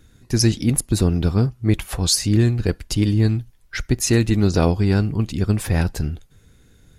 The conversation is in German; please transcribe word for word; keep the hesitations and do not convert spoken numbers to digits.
der sich insbesondere mit fossilen Reptilien, speziell Dinosauriern und ihren Fährten